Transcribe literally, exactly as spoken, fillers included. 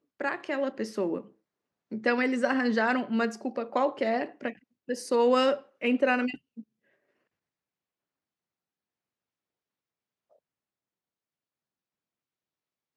Pra aquela pessoa. Então eles arranjaram uma desculpa qualquer pra aquela pessoa entrar na minha